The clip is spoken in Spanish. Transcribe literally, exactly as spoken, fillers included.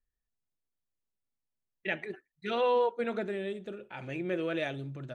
Mira, que- yo opino que tener intro- a mí me duele algo importante.